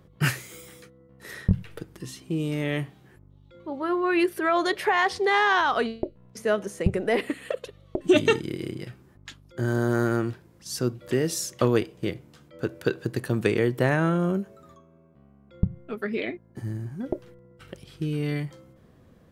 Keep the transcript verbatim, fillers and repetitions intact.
Put this here. Well, where will you throw the trash now? Oh, you still have the sink in there. yeah, yeah, yeah, yeah. Um. So this. Oh wait, here. Put put put the conveyor down. Over here. Uh-huh. Right here.